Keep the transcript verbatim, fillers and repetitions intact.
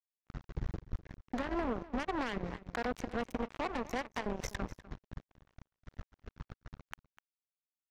Да ну, нормально. Короче, по телефону взять Алису.